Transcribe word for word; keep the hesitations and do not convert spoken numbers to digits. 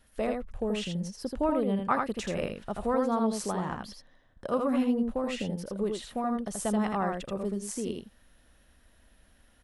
fair portions supported an architrave of horizontal slabs, the overhanging portions of which formed a semi-arch over the sea.